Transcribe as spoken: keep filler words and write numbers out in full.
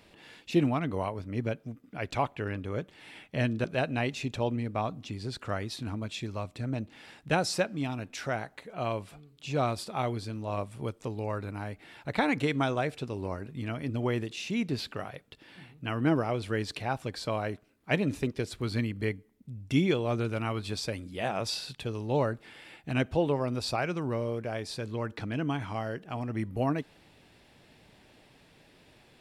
She didn't want to go out with me, but I talked her into it. And that night she told me about Jesus Christ and how much she loved him. And that set me on a track of just, I was in love with the Lord. And I, I kind of gave my life to the Lord, you know, in the way that she described. Mm-hmm. Now, remember, I was raised Catholic, so I, I didn't think this was any big deal other than I was just saying yes to the Lord. And I pulled over on the side of the road. I said, Lord, come into my heart. I want to be born again.